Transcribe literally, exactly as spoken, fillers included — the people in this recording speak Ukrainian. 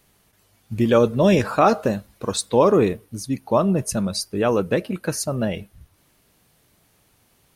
Біля одної хати, просторої, з віконницями, стояло декілька саней.